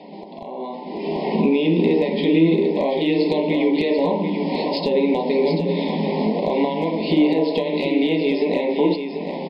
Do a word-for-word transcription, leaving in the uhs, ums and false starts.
Neil is actually, uh, he has gone to U K now, studying Nottingham. Uh, Manav, he has joined N D A, he is in Air Force.